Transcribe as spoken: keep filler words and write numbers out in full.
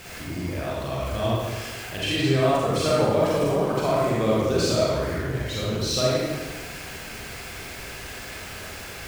email dot com. And she's the author of several books, but the one we're talking about this hour here, so it's Psych